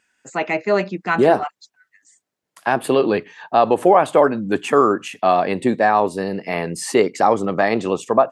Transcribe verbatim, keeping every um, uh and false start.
It's like, I feel like you've gone yeah. through a lot of challenges. Absolutely. Uh, before I started the church uh, in two thousand six, I was an evangelist for about